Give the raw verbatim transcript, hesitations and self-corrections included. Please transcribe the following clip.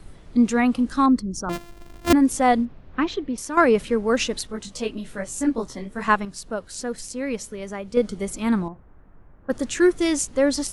and drank and calmed himself, and then said, "I should be sorry if your worships were to take me for a simpleton for having spoke so seriously as I did to this animal. But the truth is, there's a